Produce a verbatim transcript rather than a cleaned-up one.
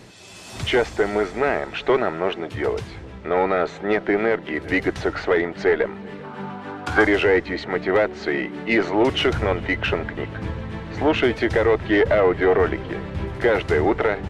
Часто мы знаем, что нам нужно делать, но у нас нет энергии двигаться к своим целям. Заряжайтесь мотивацией из лучших нон-фикшн книг. Слушайте короткие аудиоролики. Каждое утро